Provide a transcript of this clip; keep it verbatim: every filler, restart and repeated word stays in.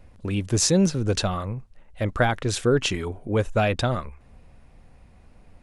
Leave the sins of the tongue, and practice virtue with thy tongue.